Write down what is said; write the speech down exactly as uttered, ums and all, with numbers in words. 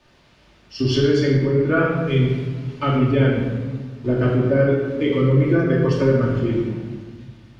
Su sede se encuentra en Abiyán, la capital económica de Costa de Marfil.